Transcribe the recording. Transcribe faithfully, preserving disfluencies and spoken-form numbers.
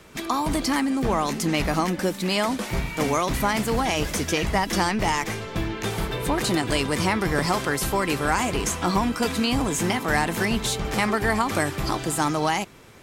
All the time in the world to make a home-cooked meal, the world finds a way to take that time back. Fortunately, with Hamburger Helper's forty varieties, a home-cooked meal is never out of reach. Hamburger Helper, help is on the way.